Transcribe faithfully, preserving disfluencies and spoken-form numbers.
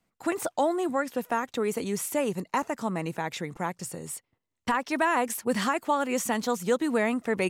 Quince only works with factories that use safe and ethical manufacturing practices. Pack your bags with high-quality essentials you'll be wearing for vacation.